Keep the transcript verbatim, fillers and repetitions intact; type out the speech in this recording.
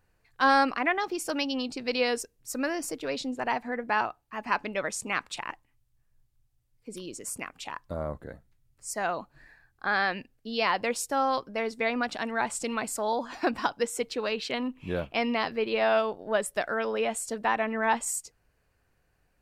Um, I don't know if he's still making YouTube videos. Some of the situations that I've heard about have happened over Snapchat because he uses Snapchat. Oh, okay. So, um, yeah, there's still, there's very much unrest in my soul about this situation. Yeah. And that video was the earliest of that unrest.